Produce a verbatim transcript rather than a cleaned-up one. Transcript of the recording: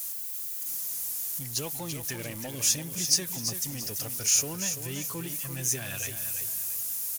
Il gioco integra in modo semplice il combattimento tra persone, veicoli e mezzi aerei.